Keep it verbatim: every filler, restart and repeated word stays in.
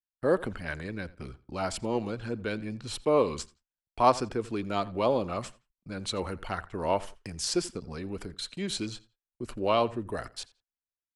Her companion, at the last moment, had been indisposed, positively not well enough, and so had packed her off insistently with excuses, with wild regrets.